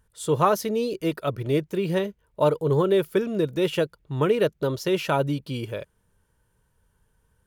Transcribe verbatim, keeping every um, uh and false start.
सुहासिनी एक अभिनेत्री हैं और उन्होंने फ़िल्म निर्देशक मणि रत्नम से शादी की है।